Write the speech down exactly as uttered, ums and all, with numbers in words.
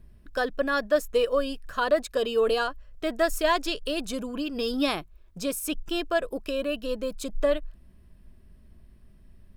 कल्पना दसदे होई खारज करी ओड़ेआ ते दस्सेआ जे एह् जरूरी नेईं ऐ जे सिक्कें पर उकेरे गेदे चित्तर